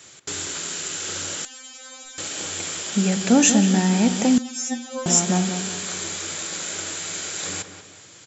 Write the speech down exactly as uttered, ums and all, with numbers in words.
Я тоже на это не согласна.